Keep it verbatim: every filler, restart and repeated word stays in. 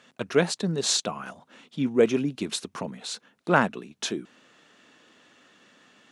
Addressed in this style, he readily gives the promise, gladly too.